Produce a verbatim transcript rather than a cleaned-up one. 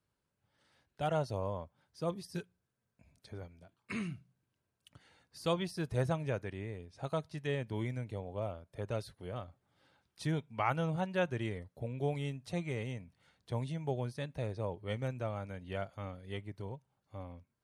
따라서 서비스 죄송합니다. 서비스 대상자들이 사각지대에 놓이는 경우가 대다수고요. 즉 많은 환자들이 공공인 체계인 정신보건센터에서 외면당하는 이야, 어, 얘기도 어,